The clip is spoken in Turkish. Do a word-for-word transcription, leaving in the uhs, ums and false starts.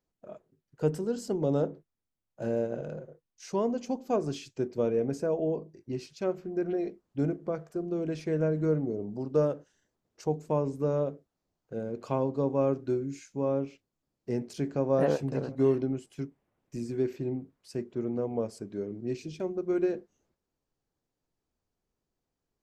Katılırsın bana. Ee, Şu anda çok fazla şiddet var ya. Mesela o Yeşilçam filmlerine dönüp baktığımda öyle şeyler görmüyorum. Burada çok fazla e, kavga var, dövüş var, entrika var. Evet, Şimdiki evet. gördüğümüz Türk dizi ve film sektöründen bahsediyorum. Yeşilçam'da böyle